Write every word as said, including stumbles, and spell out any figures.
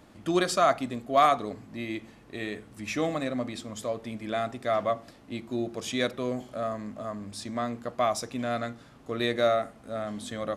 Tudo essa aqui tem quadro de eh, visão maneira uma vez que nós estamos tendo diante caba e que por certo um, um, se manca passa aqui na colega um, senhora